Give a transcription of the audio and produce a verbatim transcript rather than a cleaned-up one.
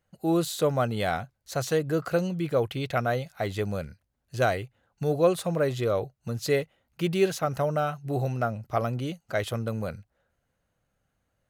उज़-ज़मानीआ सासे गोख्रों बिगावथि थानाय आइजोमोन जाय मुगल साम्रायजोआव मोनसे गिदिर सानथावना बुहुमनां फालांगि गायसनदोंमोन।